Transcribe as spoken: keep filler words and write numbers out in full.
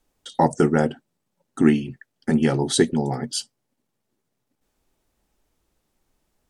of the red, green, and yellow signal lights.